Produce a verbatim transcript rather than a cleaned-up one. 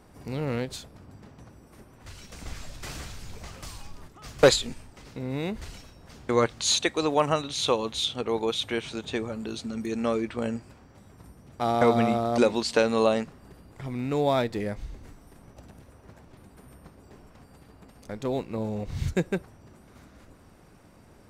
Alright. Question. Mm-hmm. Do I stick with the one-handed swords, or do I go straight for the two-handers and then be annoyed when... Um, how many levels down the line? I have no idea. I don't know.